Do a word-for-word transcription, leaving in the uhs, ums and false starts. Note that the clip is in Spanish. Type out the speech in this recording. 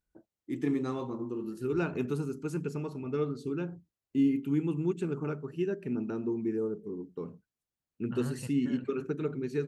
y terminamos mandándolos del celular. Entonces después empezamos a mandarlos del celular y tuvimos mucha mejor acogida que mandando un video de productor. Entonces ah, sí, claro. Y con respecto a lo que me decías